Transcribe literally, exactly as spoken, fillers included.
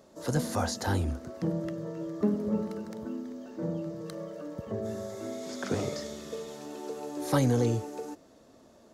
for the first time. It's great. Finally,